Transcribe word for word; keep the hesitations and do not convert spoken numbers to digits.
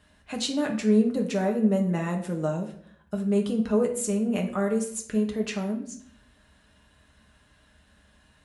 Had she not dreamed of driving men mad for love, of making poets sing and artists paint her charms?